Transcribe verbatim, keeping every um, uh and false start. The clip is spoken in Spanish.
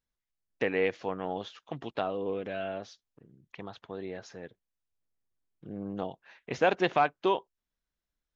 Teléfonos, computadoras, ¿qué más podría ser? No. Este artefacto